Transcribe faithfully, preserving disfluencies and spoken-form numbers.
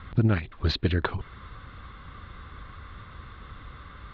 The night was bitter cold.